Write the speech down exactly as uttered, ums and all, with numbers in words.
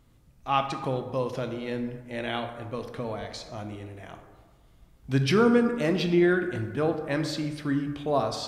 optical both on the in and out, and both coax on the in and out. The German engineered and built M C three Plus